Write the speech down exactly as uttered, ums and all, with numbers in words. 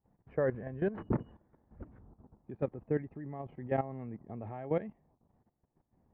charged engine. Gets up to thirty-three miles per gallon on the on the highway.